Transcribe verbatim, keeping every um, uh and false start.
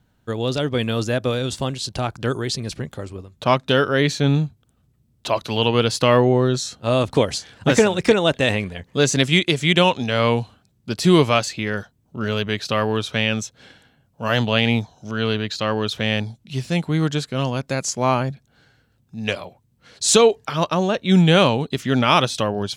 It was. Everybody knows that, but it was fun just to talk dirt racing and sprint cars with him. Talk dirt racing. Talked a little bit of Star Wars. Uh, of course. Listen, I couldn't, I couldn't let that hang there. Listen, if you if you don't know, the two of us here, really big Star Wars fans. Ryan Blaney, really big Star Wars fan. You think we were just going to let that slide? No. So I'll, I'll let you know, if you're not a Star Wars